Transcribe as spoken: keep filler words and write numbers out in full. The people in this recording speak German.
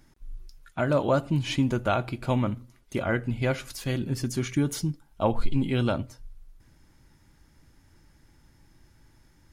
Allerorten schien der Tag gekommen, die alten Herrschaftsverhältnisse zu stürzen, auch in Irland.